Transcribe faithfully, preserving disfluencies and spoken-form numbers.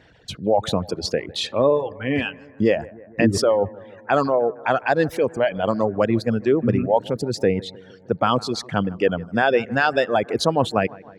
walks onto the stage. Oh, man. Yeah. And so I don't know. I, I didn't feel threatened. I don't know what he was going to do, but he walks onto the stage. The bouncers come and get him. Now they, now they like, it's almost like